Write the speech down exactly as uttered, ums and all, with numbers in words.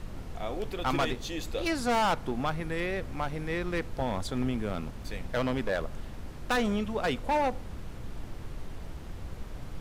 A ultradirigentista. Mari... Exato, Marine, Marine Le Pen, se eu não me engano. Sim. É o nome dela. Tá indo aí. Qual a